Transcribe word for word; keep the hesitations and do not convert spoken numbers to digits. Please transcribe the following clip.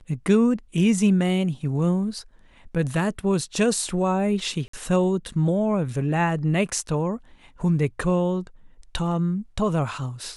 A good, easy man he was, but that was just why she thought more of the lad next door, whom they called Tom Totherhouse.